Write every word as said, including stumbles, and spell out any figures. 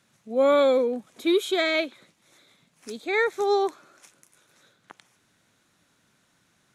Whoa, touche. Be careful.